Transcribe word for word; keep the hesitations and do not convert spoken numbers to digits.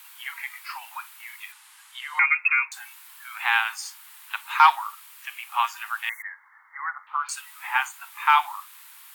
You can control what you do. You are the person who has the power to be positive or negative. You are the person who has the power